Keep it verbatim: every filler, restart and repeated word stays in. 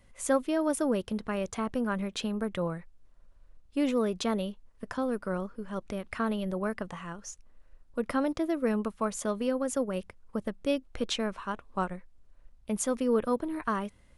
Sylvia was awakened by a tapping on her chamber door. Usually Jenny, the color girl who helped Aunt Connie in the work of the house, would come into the room before Sylvia was awake with a big pitcher of hot water, and Sylvia would open her eyes